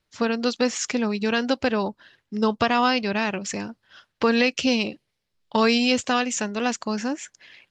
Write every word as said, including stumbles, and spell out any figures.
Fueron dos veces que lo vi llorando, pero no paraba de llorar. O sea, ponle que hoy estaba listando las cosas